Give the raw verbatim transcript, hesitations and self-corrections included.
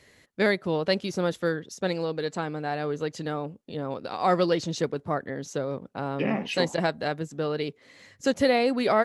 Very cool. Thank you so much for spending a little bit of time on that. I always like to know, you know, our relationship with partners. So um, Yeah, it's nice sure. to have that visibility. So today we are